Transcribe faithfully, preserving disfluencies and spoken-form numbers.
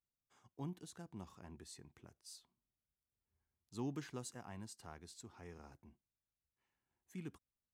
Und es gab noch ein bisschen Platz. So beschloss er eines Tages zu heiraten. Viele